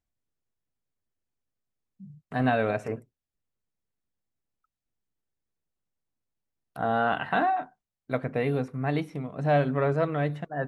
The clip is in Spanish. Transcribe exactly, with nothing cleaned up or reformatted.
Análogo así. Ah, ajá, lo que te digo es malísimo. O sea, el profesor no ha hecho nada